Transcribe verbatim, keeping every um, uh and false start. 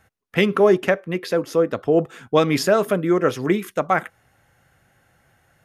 Pink Eye kept Nix outside the pub, while myself and the others reefed the back